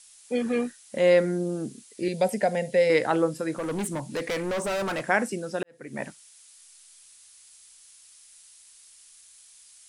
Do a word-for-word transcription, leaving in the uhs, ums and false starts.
Uh-huh. Eh, y básicamente Alonso dijo lo mismo, de que no sabe manejar si no sale de primero.